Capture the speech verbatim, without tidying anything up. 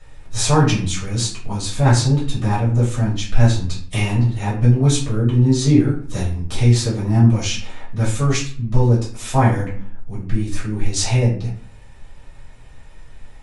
The sergeant's wrist was fastened to that of the French peasant, and it had been whispered in his ear that in case of an ambush, the first bullet fired would be through his head.